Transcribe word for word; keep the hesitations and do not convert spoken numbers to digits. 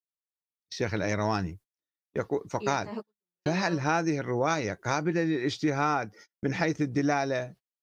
الشيخ الأيرواني يقول فقال: فهل هذه الرواية قابلة للاجتهاد من حيث الدلالة